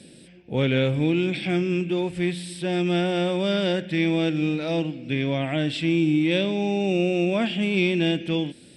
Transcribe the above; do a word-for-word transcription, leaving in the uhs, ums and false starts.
وله الحمد في السماوات والأرض وعشيا وحين تظهرون